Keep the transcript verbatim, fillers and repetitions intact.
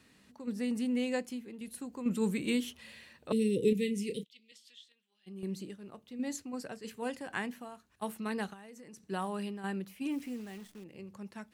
Sehen Sie negativ in die Zukunft, so wie ich? Und wenn Sie optimistisch sind, woher nehmen Sie Ihren Optimismus? Also ich wollte einfach auf meiner Reise ins Blaue hinein mit vielen, vielen Menschen in Kontakt